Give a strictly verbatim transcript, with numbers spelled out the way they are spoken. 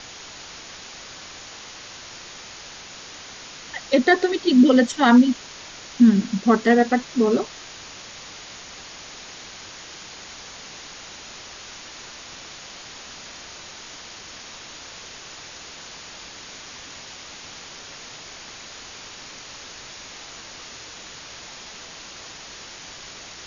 এটা তুমি ঠিক বলেছো। আমি হুম, ভর্তার ব্যাপারটা বলো।